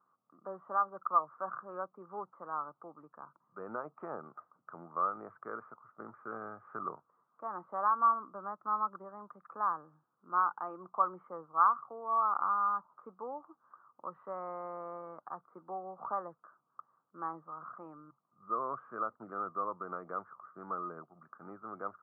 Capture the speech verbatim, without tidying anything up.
בשלב זה כבר הופך להיות עיוות של הרפובליקה. בעיניי כן. כמובן יש כאלה שחושבים ש... שלא. כן, השאלה מה, באמת מה מגדירים ככלל. מה, האם כל מי שאזרח הוא הציבור, או שהציבור הוא חלק מהאזרחים? זו שאלת מיליון הדולר בעיניי, גם כשחושבים על רפובליקניזם וגם